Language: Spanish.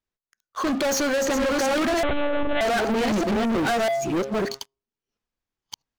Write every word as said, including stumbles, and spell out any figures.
Junto a su desembocadura,